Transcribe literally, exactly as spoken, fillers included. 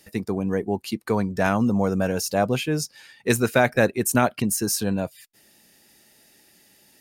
I think the win rate will keep going down the more the meta establishes, is the fact that it's not consistent enough